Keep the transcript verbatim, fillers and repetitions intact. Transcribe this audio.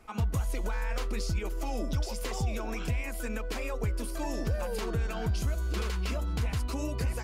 I'ma bust it wide open, she a fool. She said she only dancing to pay her way through school. I told her don't trip, look here, that's cool, cause I